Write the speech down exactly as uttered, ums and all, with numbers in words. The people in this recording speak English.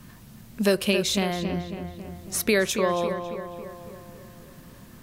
vocation, vocation spiritual, spiritual